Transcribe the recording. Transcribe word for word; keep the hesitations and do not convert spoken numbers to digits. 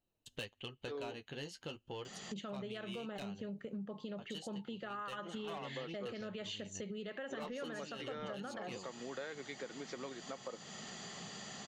aspetto pe care crezi că îl porti, diciamo degli argomenti un, un pochino più complicati no, che non riesci a seguire. Per esempio io me ne sto accorgendo adesso.